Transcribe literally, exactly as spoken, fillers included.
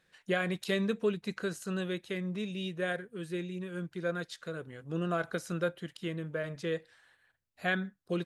Yani kendi politikasını ve kendi lider özelliğini ön plana çıkaramıyor. Bunun arkasında Türkiye'nin bence hem